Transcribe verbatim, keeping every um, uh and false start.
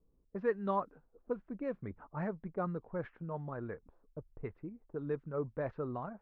Is it not? But forgive me, I have begun the question on my lips. A pity to live no better life?